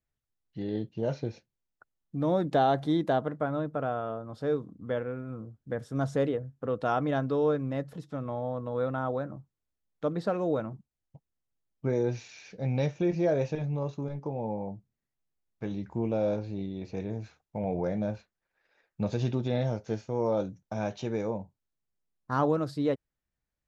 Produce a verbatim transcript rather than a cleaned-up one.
¿Qué, qué haces? No, estaba aquí, estaba preparándome para, no sé, ver, verse una serie, pero estaba mirando en Netflix, pero no, no veo nada bueno. ¿Tú has visto algo bueno? Pues en Netflix y a veces no suben como películas y series como buenas. No sé si tú tienes acceso al, a H B O. Ah, bueno, sí,